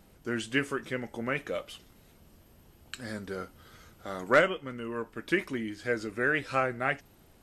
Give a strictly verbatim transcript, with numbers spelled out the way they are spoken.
there's different chemical makeups. And uh, uh, rabbit manure particularly has a very high nitrogen.